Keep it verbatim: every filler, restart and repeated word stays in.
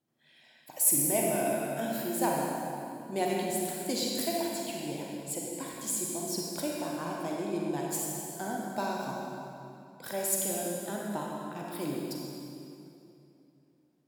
C'est même euh, infaisable, mais avec une stratégie très particulière. Cette participante se prépare à avaler les max un par un, presque un pas après l'autre.